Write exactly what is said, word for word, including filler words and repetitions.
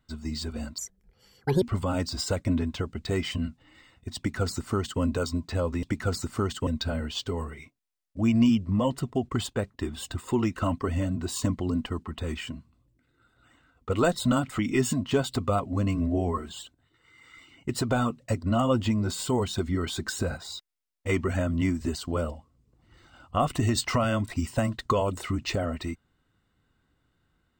of these events. When he provides a second interpretation, it's because the first one doesn't tell the because the first one entire story. We need multiple perspectives to fully comprehend the simple interpretation. But Let's Not Free isn't just about winning wars. It's about acknowledging the source of your success. Abraham knew this well. After his triumph, he thanked God through charity.